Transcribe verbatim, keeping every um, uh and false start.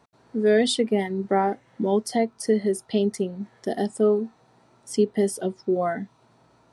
Vereshchagin brought Moltke to his painting "The Apotheosis of War".